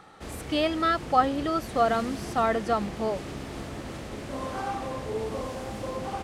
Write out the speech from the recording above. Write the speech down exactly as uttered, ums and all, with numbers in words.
स्केलमा पहिलो स्वरम षडजम हो।